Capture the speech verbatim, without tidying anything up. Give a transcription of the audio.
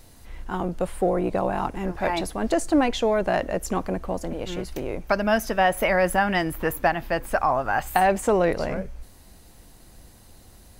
Um, before you go out and okay. purchase one, just to make sure that it's not going to cause any mm-hmm. issues for you. For the most of us Arizonans, this benefits all of us. Absolutely. That's right.